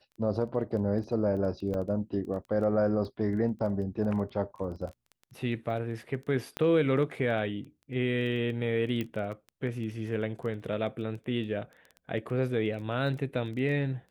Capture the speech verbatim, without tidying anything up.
No sé por qué no he visto la de la ciudad antigua, pero la de los Piglin también tiene mucha cosa. Sí, parce, es que pues todo el oro que hay eh, en Nederita, pues sí, sí se la encuentra la plantilla. Hay cosas de diamante también.